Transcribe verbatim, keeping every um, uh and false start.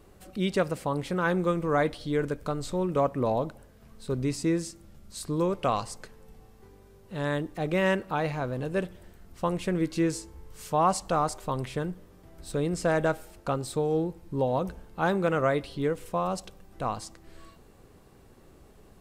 each of the function, I'm going to write here the console.log. So this is slow task, and again I have another function which is fast task function. So inside of console log, I'm gonna write here fast task.